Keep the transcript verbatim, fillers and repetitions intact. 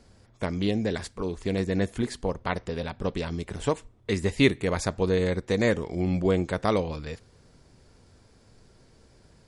también de las producciones de Netflix por parte de la propia Microsoft. Es decir, que vas a poder tener un buen catálogo de